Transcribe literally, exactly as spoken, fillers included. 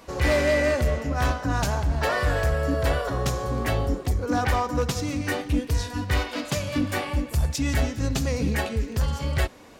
About the tickets, but you didn't make it.